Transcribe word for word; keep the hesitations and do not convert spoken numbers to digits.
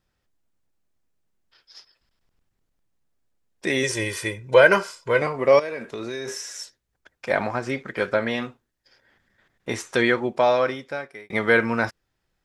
Sí, sí, sí. Bueno, bueno, brother, entonces quedamos así porque yo también estoy ocupado ahorita, que en verme una